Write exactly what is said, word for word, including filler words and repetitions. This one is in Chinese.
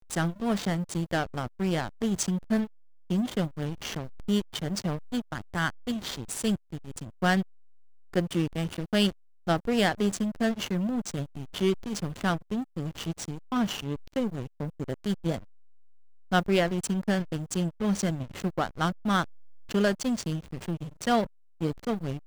将洛杉矶的 La Brea 沥青坑评选为首批全球一百大历史性地理景观。根据该学会， La Brea 沥青坑是目前已知地球上冰河时期化石最为丰富的地点。La Brea 沥青坑临近洛县美术馆 L A C M A， 除了进行学术研究，也作为